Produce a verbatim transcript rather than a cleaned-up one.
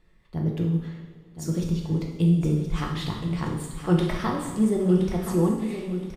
damit du so richtig gut in den Tag starten kannst. Und du kannst diese Meditation